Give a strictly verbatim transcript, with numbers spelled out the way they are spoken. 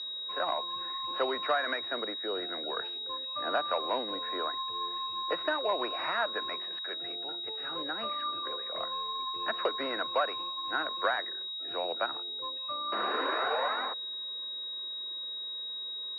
themselves. So we try to make somebody feel even worse. Now, that's a lonely feeling. It's not what we have that makes us good people. It's how nice we really are. That's what being a buddy, not a bragger, is all about.